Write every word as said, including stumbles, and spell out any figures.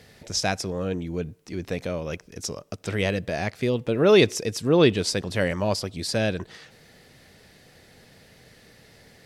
The stats alone, you would you would think, oh, like it's a three-headed backfield, but really it's it's really just Singletary and Moss, like you said. And